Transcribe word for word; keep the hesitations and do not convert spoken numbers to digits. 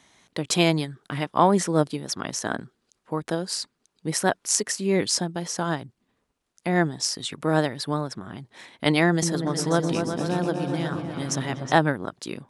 D'Artagnan, I have always loved you as my son. Porthos, we slept six years side by side. Aramis is your brother as well as mine, and Aramis has once loved you as I love you now, and as I have ever loved you.